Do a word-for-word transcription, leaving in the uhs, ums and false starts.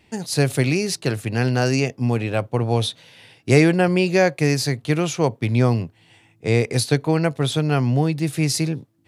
Sé feliz, que al final nadie morirá por vos. Y hay una amiga que dice, quiero su opinión. Eh, estoy con una persona muy difícil,